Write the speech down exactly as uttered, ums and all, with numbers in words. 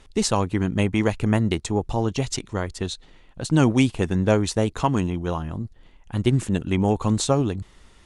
This argument may be recommended to apologetic writers as no weaker than those they commonly rely on, and infinitely more consoling.